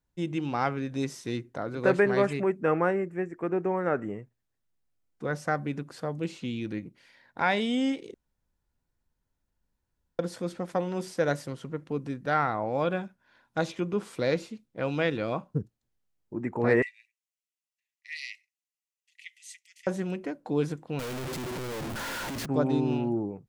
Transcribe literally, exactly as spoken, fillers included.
de de Marvel, de D C e tal. Eu gosto Também não mais gosto de. muito não, mas de vez em quando eu dou uma olhadinha. Tu é sabido que só o Shield. Aí, se fosse pra falar no será assim, um superpoder da hora, acho que o do Flash é o melhor. O de Tá correr. entendendo? Você pode fazer muita coisa com ele. Tipo, você pode. Tipo.